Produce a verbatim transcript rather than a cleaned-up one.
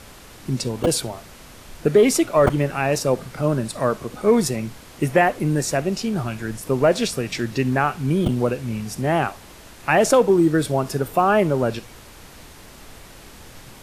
until this one. The basic argument I S L proponents are proposing is that in the seventeen hundreds, the legislature did not mean what it means now. I S L believers want to define the legislature